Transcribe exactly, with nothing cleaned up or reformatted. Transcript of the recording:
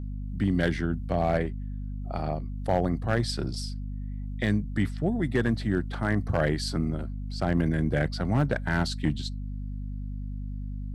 be measured by um, falling prices. And before we get into your time price and the Simon Index, I wanted to ask you just